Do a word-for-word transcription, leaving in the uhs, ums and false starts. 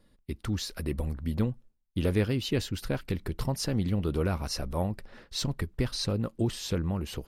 et tous à des banques bidons, il avait réussi à soustraire quelques trente-cinq millions de dollars à sa banque sans que personne ose seulement le sourciller.